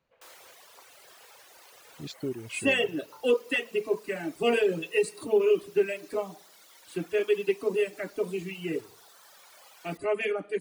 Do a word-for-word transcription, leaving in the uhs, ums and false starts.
Celle, haute tête des coquins, voleurs, escrocs et autres délinquants, se permet de décorer un quatorze juillet à travers la